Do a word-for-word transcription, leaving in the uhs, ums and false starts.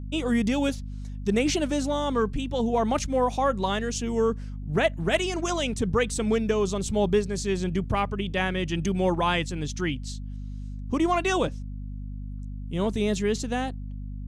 or you deal with the Nation of Islam, or people who are much more hardliners, who are re ready and willing to break some windows on small businesses and do property damage and do more riots in the streets. Who do you want to deal with? You know what the answer is to that?